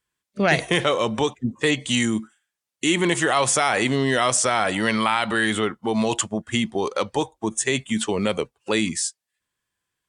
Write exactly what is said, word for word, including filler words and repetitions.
Right. You know, a book can take you, even if you're outside, even when you're outside, you're in libraries with, with multiple people, a book will take you to another place.